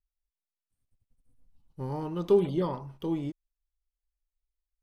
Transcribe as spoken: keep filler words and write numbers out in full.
哦，那都一样，都一。